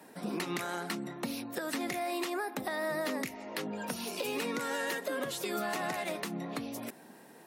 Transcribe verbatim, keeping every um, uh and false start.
Inima, tot ce vrea inima ta, inima, tu nu știu oare